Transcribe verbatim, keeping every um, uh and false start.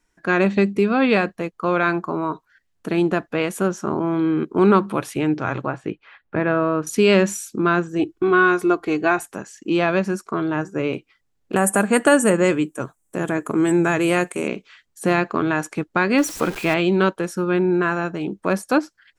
sacar efectivo ya te cobran como treinta pesos o un uno por ciento, algo así. Pero sí es más, di- más lo que gastas. Y a veces con las de las tarjetas de débito, te recomendaría que sea con las que pagues porque ahí no te suben nada de impuestos